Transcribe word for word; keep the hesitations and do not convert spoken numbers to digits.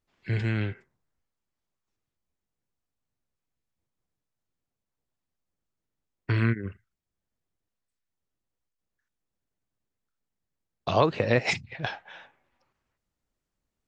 Hmm. Hmm. Okay.